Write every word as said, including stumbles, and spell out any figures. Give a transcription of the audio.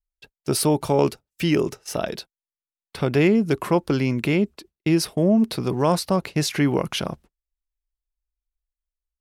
the so-called field side. Today, the Kropoline Gate is home to the Rostock History Workshop.